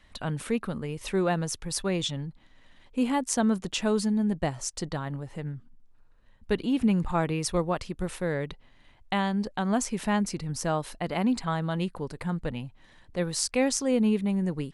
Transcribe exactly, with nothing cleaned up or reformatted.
Unfrequently, through Emma's persuasion, he had some of the chosen and the best to dine with him. But evening parties were what he preferred, and, unless he fancied himself at any time unequal to company, there was scarcely an evening in the week